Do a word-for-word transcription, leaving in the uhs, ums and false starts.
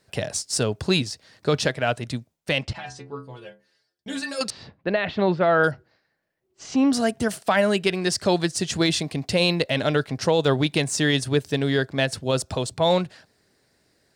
podcast. So please go check it out. They do fantastic work over there. News and notes. The Nationals are, seems like they're finally getting this COVID situation contained and under control. Their weekend series with the New York Mets was postponed.